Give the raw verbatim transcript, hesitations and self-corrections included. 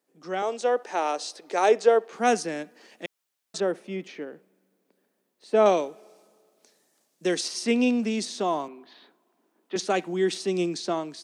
grounds our past, guides our present, and guides our future. So, they're singing these songs, just like we're singing songs